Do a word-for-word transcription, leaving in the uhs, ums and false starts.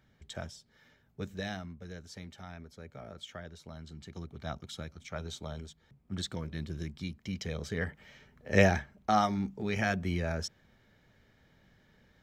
tests with them, but at the same time, it's like, oh, let's try this lens and take a look what that looks like. Let's try this lens. I'm just going into the geek details here. Yeah, um, we had the uh,